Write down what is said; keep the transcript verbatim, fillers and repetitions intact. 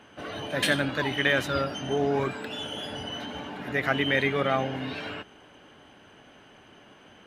त्याच्यानंतर इकडे असं बोट, इथे खाली मेरी गो राऊंड,